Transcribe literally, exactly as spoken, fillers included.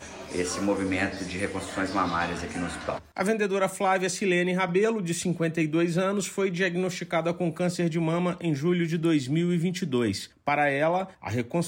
esse movimento de reconstruções mamárias aqui no hospital. A vendedora Flávia Silene Rabelo, de cinquenta e dois anos, foi diagnosticada com câncer de mama em julho de dois mil e vinte e dois. Para ela, a reconstrução